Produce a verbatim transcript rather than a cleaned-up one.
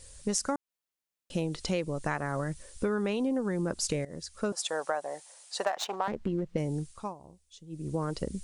Miss Carter came to table at that hour, but remained in a room upstairs, close to her brother, so that she might be within call should he be wanted.